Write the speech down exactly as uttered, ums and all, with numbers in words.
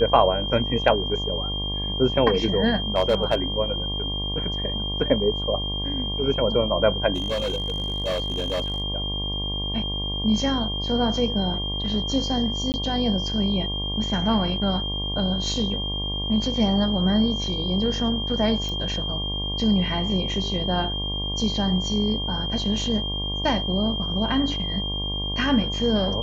画完当天下午就写完。就是像我这种脑袋不太灵光的人，可能对对对，没错，就是像我这种脑袋不太灵光的人，可能就需要时间就要长一点。哎，你这样说到这个，就是计算机专业的作业，我想到我一个呃室友，因为之前我们一起研究生住在一起的时候，这个女孩子也是学的计算机啊、呃，她学的是赛博网络安全，她每次